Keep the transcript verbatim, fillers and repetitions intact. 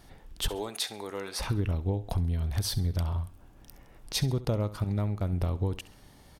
좋은 친구를 사귀라고 권면했습니다. 친구 따라 강남 간다고